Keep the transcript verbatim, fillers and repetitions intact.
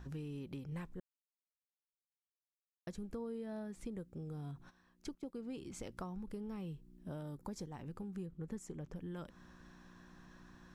về để nạp lại. Chúng tôi uh, xin được uh, chúc cho quý vị sẽ có một cái ngày uh, quay trở lại với công việc nó thật sự là thuận lợi.